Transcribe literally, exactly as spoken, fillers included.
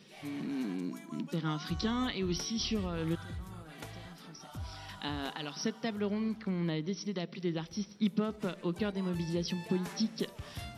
euh, terrain africain et aussi sur euh, le terrain Euh, alors cette table ronde qu'on a décidé d'appeler des artistes hip-hop au cœur des mobilisations politiques